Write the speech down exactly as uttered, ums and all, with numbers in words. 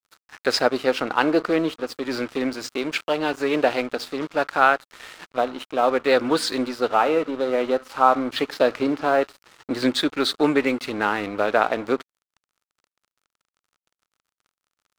Das habe ich ja schon angekündigt, dass wir diesen Film Systemsprenger sehen. Da hängt das Filmplakat, weil ich glaube, der muss in diese Reihe, die wir ja jetzt haben, Schicksal, Kindheit, in diesen Zyklus unbedingt hinein, weil da ein wirklich